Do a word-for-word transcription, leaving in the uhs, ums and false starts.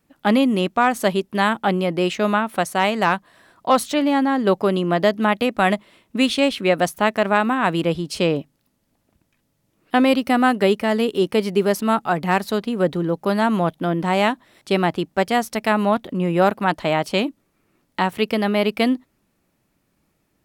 અને નેપાળ સહિતના અન્ય દેશોમાં ફસાયેલા ઓસ્ટ્રેલિયાના લોકોની મદદ માટે પણ વિશેષ વ્યવસ્થા કરવામાં આવી રહી છે. અમેરિકામાં ગઈકાલે એક જ દિવસમાં અઢારસોથી વધુ લોકોના મોત નોંધાયા, જેમાંથી પચાસ ટકા મોત ન્યૂયોર્કમાં થયા છે. African American